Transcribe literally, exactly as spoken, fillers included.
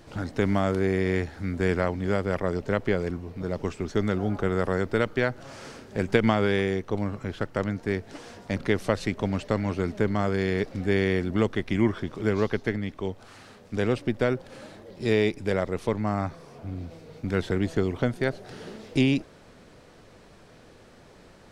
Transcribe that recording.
El tema de, de la unidad de radioterapia, del, de la construcción del búnker de radioterapia, el tema de cómo exactamente en qué fase y cómo estamos del tema de, del bloque quirúrgico, del bloque técnico del hospital, eh, de la reforma del servicio de urgencias y